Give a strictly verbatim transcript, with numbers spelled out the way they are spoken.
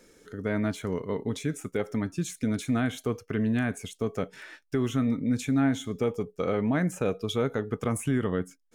Когда я начал учиться, ты автоматически начинаешь что-то применять, что-то... Ты уже начинаешь вот этот майндсет уже как бы транслировать.